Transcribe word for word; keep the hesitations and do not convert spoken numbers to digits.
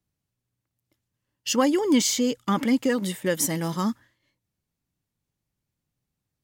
Joyau niché en plein cœur du fleuve Saint-Laurent,